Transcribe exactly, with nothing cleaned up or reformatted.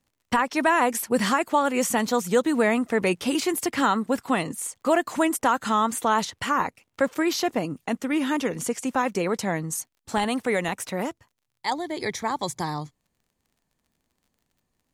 Pack your bags with high-quality essentials you'll be wearing for vacations to come with Quince. Go to quince.com slash pack for free shipping and three sixty-five day returns. Planning for your next trip? Elevate your travel style